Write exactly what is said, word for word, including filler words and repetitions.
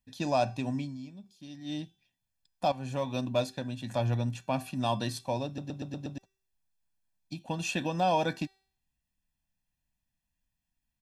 Que lá tem um menino que ele tava jogando, basicamente, ele tava jogando tipo uma final da escola dele. E quando chegou na hora que